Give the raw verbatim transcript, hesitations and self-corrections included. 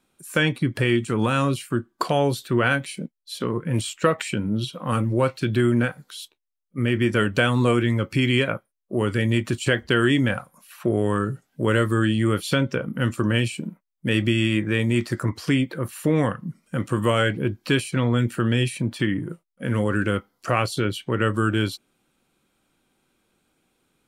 thank you page allows for calls to action, so instructions on what to do next. Maybe they're downloading a P D F, or they need to check their email for whatever you have sent them, information. Maybe they need to complete a form and provide additional information to you in order to process whatever it is.